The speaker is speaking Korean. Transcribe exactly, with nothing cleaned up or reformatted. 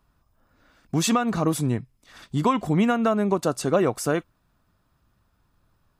무심한 가로수님, 이걸 고민한다는 것 자체가 역사의